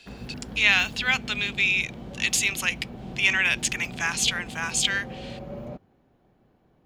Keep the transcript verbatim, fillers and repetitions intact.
Yeah, throughout the movie, it seems like the internet's getting faster and faster.